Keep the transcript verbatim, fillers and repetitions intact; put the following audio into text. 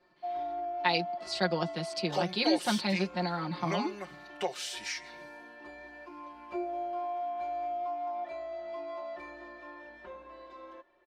I struggle with this too. Like even sometimes within our own home. Non tossici.